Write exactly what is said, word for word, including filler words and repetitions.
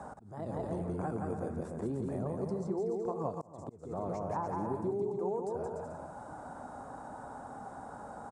Male being with a female, it is your part to give large value with your daughter.